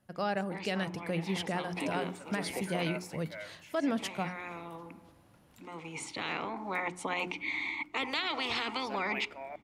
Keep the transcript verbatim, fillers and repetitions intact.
meg arra, hogy genetikai vizsgálattal megfigyeljük, hogy vadmacska. Movie style, where it's like, and now we have a large